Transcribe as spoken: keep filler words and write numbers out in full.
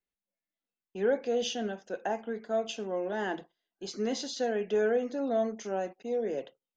Irrigation of the agricultural land is necessary during the long dry period.